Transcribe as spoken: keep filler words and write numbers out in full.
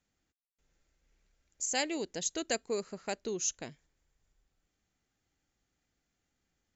салют а что такое хохотушка